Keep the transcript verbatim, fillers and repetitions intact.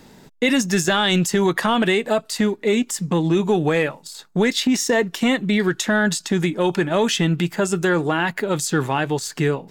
It is designed to accommodate up to eight beluga whales, which he said can't be returned to the open ocean because of their lack of survival skills.